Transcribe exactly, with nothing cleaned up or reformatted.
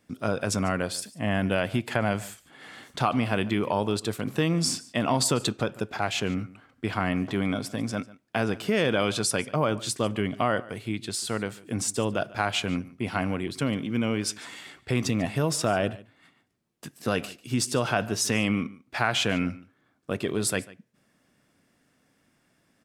uh, as an artist. And uh, he kind of taught me how to do all those different things and also to put the passion behind doing those things. And as a kid, I was just like, oh, I just love doing art. But he just sort of instilled that passion behind what he was doing. Even though he's painting a hillside, like he still had the same passion. Like it was like